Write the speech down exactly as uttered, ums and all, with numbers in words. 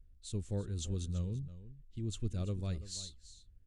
So far as was known, he was without a vice.